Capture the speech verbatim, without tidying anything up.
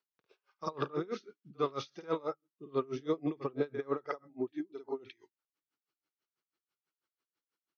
Al revers de l'estela l'erosió no permet veure cap motiu decoratiu.